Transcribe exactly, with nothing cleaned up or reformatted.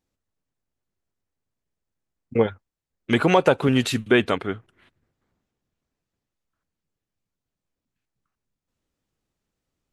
Ouais. Mais comment t'as connu Tibait un peu?